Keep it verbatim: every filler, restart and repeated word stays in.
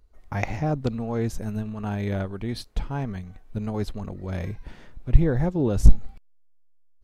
I had the noise, and then when I uh, reduced timing, the noise went away. But here, have a listen.